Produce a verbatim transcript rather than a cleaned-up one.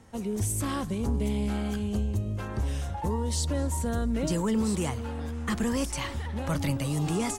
Olhos sabem bem, os pensamentos. Llegó el Mundial. Aprovecha. Por treinta y un días,